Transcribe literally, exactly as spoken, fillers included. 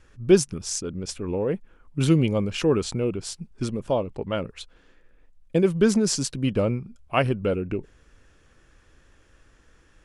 "Business," said Mister Lorry, resuming on the shortest notice his methodical manners. "And if business is to be done, I had better do it."